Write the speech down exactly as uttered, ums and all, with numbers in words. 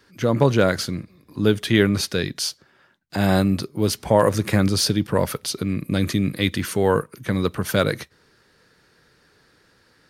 John Paul Jackson lived here in the States and was part of the Kansas City Prophets in nineteen eighty-four, kind of the prophetic.